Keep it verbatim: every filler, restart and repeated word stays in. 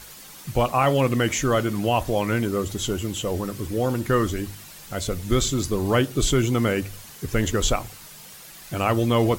But I wanted to make sure I didn't waffle on any of those decisions. So when it was warm and cozy, I said, this is the right decision to make if things go south. And I will know what